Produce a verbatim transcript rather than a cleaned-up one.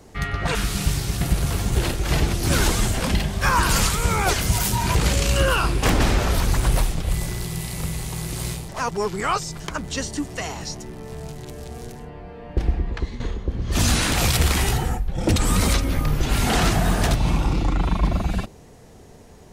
Warriors, I'm just too fast.